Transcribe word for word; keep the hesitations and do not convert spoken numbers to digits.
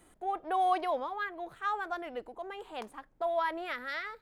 กูดูอยู่เมื่อวานกูเข้ามาตอนดึกๆกูก็ไม่เห็นสักตัวเนี่ยฮะ